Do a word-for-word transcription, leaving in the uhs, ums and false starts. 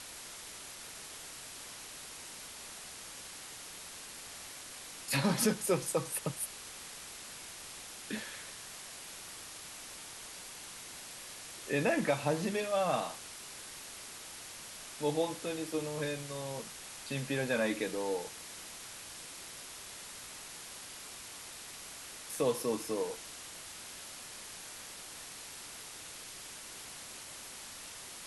そうそうそうそうそう。え、なんか初めは、もう本当にその辺のチンピラじゃないけど、そうそうそう。